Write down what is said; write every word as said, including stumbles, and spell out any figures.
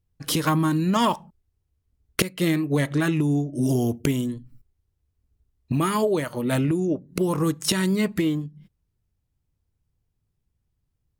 kika manok keken wek lalu o piny ma oweko lalu poto canye piny